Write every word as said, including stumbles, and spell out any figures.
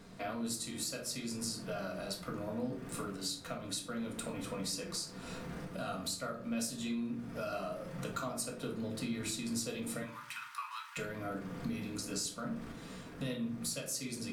now is to set seasons uh, as per normal for this coming spring of twenty twenty-six. Um, start messaging uh, the concept of multi-year season setting framework to the public during our meetings this spring. Then set seasons